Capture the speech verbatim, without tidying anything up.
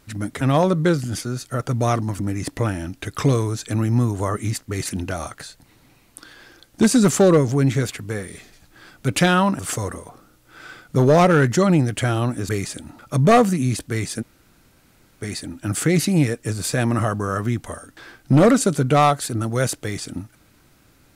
and all the businesses are at the bottom of the committee's plan to close and remove our East Basin docks. This is a photo of Winchester Bay. The town is a photo. The water adjoining the town is basin. Above the East Basin, basin and facing it is the Salmon Harbor R V Park. Notice that the docks in the West Basin